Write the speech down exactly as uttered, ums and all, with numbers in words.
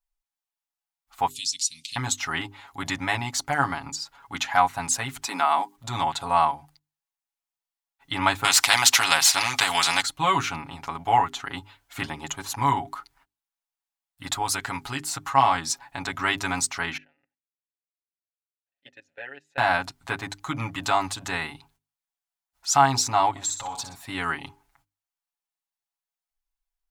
For physics and chemistry, we did many experiments, which health and safety now do not allow. In my first chemistry lesson, there was an explosion in the laboratory, filling it with smoke. It was a complete surprise and a great demonstration. It is very sad that it couldn't be done today. Science now is taught in theory.